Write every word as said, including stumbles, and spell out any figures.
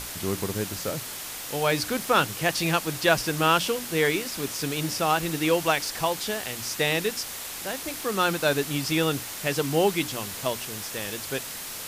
enjoyed what I've had to say. Always good fun catching up with Justin Marshall. There he is with some insight into the All Blacks culture and standards. Don't think for a moment, though, that New Zealand has a mortgage on culture and standards, but